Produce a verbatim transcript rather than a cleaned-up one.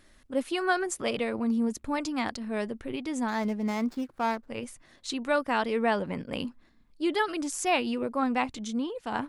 But a few moments later, when he was pointing out to her the pretty design of an antique fireplace, she broke out irrelevantly. "You don't mean to say you were going back to Geneva?"